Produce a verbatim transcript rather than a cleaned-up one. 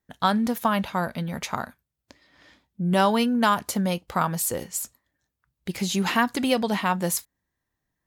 undefined heart in your chart. Knowing not to make promises, because you have to be able to have this